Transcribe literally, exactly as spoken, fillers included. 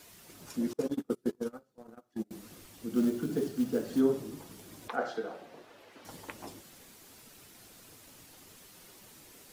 mes amis professionnels sont là pour me donner toute explication à cela.